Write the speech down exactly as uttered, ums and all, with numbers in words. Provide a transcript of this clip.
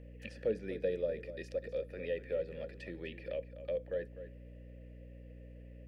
supposedly they like, it's like, I think the A P I is on like a two week up, upgrade.